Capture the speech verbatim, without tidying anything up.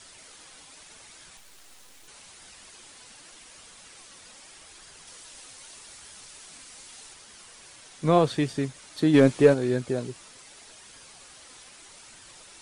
No, sí, sí, sí, yo entiendo, yo entiendo.